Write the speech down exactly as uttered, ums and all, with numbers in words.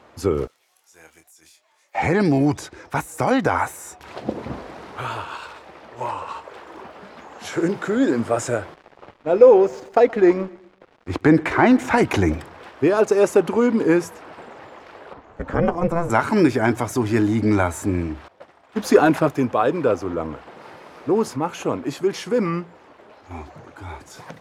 So. Sehr witzig. Helmut, was soll das? Ah, wow. Schön kühl im Wasser. Na los, Feigling. Ich bin kein Feigling. Wer als erster drüben ist. Wir können doch unsere Sachen nicht einfach so hier liegen lassen. Gib sie einfach den beiden da so lange. Los, mach schon. Ich will schwimmen. Oh Gott.